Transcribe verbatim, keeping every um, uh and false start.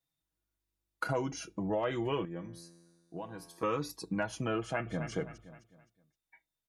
Coach Roy Williams won his first national championship.